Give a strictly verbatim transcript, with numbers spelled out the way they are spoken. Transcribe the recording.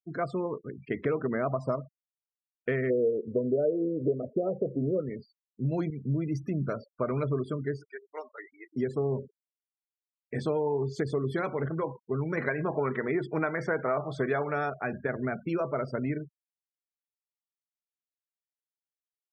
un caso que creo que me va a pasar, eh, donde hay demasiadas opiniones muy muy distintas para una solución que es, que es pronta, y, y eso eso se soluciona, por ejemplo, con un mecanismo como el que me dices. Una mesa de trabajo sería una alternativa para salir